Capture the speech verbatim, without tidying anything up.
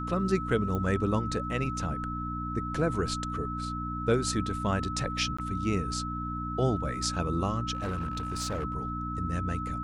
clumsy criminal may belong to any type. The cleverest crooks, those who defy detection for years, always have a large element of the cerebral in their makeup.